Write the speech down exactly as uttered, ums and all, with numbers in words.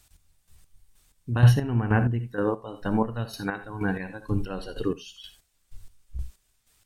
Va ser nomenat dictador pel temor del senat a una guerra contra els etruscs.